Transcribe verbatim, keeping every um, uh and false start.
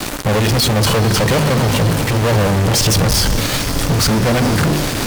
enregistrer sur notre bug tracker pour pouvoir voir euh, ce qui se passe. Donc ça nous permet de